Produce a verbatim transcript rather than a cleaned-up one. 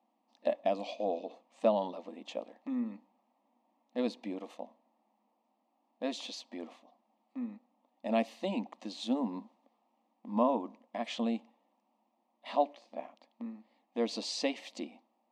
as a whole, fell in love with each other. Mm. It was beautiful. It was just beautiful. Mm. And I think the Zoom mode actually helped that. Mm. There's a safety